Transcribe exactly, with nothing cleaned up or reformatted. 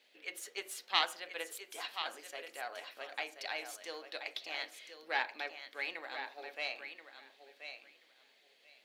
It's it's positive, but it's, it's definitely positive, psychedelic. It's definitely like I, psychedelic. I still like, do, I can't I still wrap my brain around the whole thing.